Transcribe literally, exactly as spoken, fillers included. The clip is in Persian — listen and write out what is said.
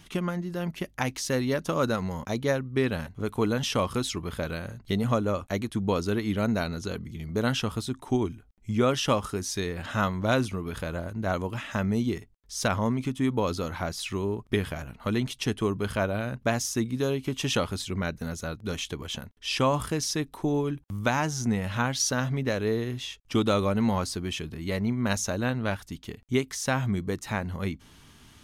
که من دیدم که اکثریت آدما اگر برن و کلا شاخص رو بخرن، یعنی حالا اگه تو بازار ایران در نظر بگیریم برن شاخص کل یا شاخص هموزن رو بخرن، در واقع همه سهامی که توی بازار هست رو بخرن. حالا اینکه چطور بخرن بستگی داره که چه شاخصی رو مد نظر داشته باشن. شاخص کل وزن هر سهمی درش جداگانه محاسبه شده، یعنی مثلا وقتی که یک سهمی به تنهایی